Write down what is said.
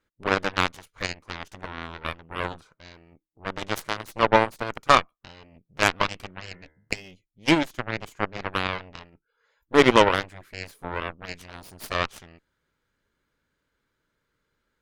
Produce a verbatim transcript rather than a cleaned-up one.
where they're not just paying claims to money all around the world, and where they just kind of snowball and stay at the top. And that money can then be used to redistribute around and maybe lower entry fees for regionals and such. And